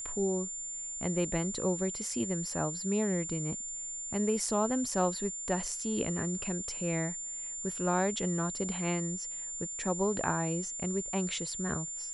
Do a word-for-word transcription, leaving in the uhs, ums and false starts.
pool, and they bent over to see themselves mirrored in it, and they saw themselves with dusty and unkempt hair, with large and knotted hands, with troubled eyes, and with anxious mouths.